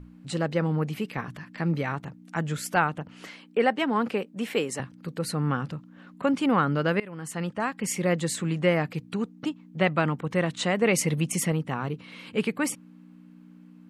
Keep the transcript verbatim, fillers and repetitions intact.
Ce l'abbiamo modificata, cambiata, aggiustata e l'abbiamo anche difesa, tutto sommato, continuando ad avere una sanità che si regge sull'idea che tutti debbano poter accedere ai servizi sanitari e che questi